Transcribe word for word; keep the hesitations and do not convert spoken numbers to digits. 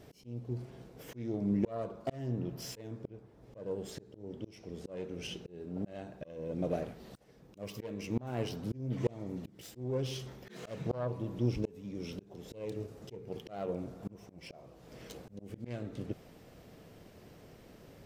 Foi o melhor ano de sempre para o setor dos cruzeiros na Madeira. Nós tivemos mais de um milhão de pessoas a bordo dos navios de cruzeiro que aportaram no Funchal. O movimento de